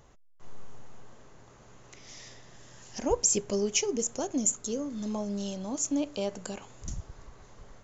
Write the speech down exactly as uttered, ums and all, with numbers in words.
робзи получил бесплатный скилл на молниеносный эдгар